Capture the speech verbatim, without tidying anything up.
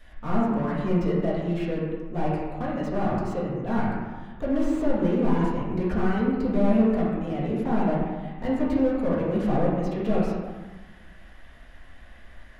Osborne hinted that he should like quite as well to sit in the dark, but Missus Sedley, laughing, declined to bear him company any farther, and the two accordingly followed Mister Joseph.